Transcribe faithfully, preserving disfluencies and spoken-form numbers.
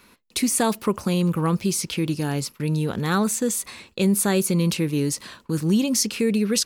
Two self-proclaimed grumpy security guys bring you analysis, insights, and interviews with leading security risk